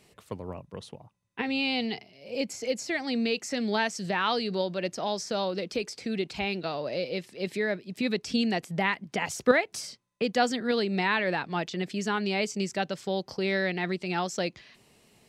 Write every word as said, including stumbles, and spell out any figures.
for Laurent Brossoit? I mean, it's it certainly makes him less valuable, but it's also it takes two to tango. If if you're a, if you have a team that's that desperate, it doesn't really matter that much. And if he's on the ice and he's got the full clear and everything else, like